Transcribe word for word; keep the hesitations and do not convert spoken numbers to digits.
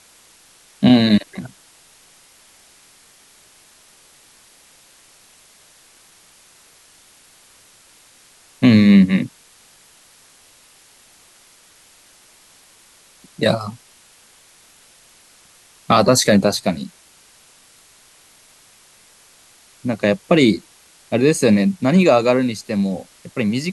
うん。うんうんうん。いや、あ、確かに確かに。なんかやっぱり、あれですよね。何が上がるにしても、やっぱり身